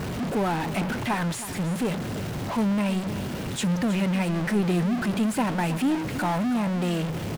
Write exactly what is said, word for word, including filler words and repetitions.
của Epoch Times tiếng Việt. Hôm nay, chúng tôi hân hạnh gửi đến quý thính giả bài viết có nhan đề